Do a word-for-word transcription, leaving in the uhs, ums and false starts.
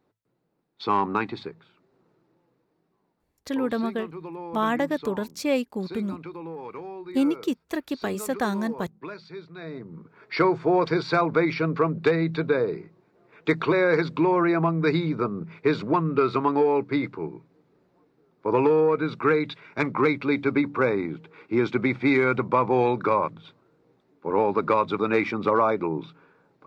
Psalm ninety-six. ഉടമകൾ വാടക തുടർച്ചയായി കൂട്ടുന്നു. എനിക്ക് ഇത്രയ്ക്ക് പൈസ താങ്ങാൻ പറ്റും. Show forth his salvation from day to day. Declare his glory among the heathen, his wonders among all people. For the Lord is great and greatly to be praised. He is to be feared above all gods. For all the gods of the nations are idols,